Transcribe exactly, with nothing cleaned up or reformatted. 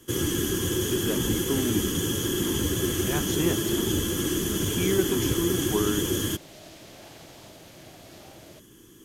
is that we believe. That's it. Hear the true word